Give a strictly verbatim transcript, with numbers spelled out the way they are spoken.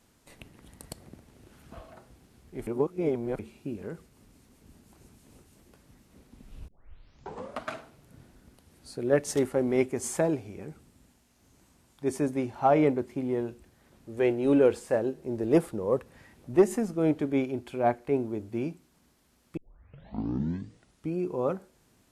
If you go game here, so let's say if I make a cell here, this is the high endothelial venular cell in the lymph node. This is going to be interacting with the P, P or